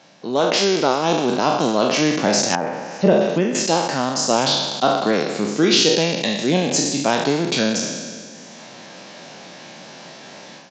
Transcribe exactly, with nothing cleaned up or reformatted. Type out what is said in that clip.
Luxury vibe without the luxury price tag. Hit up quince dot com slash upgrade for free shipping and three hundred sixty-five day returns.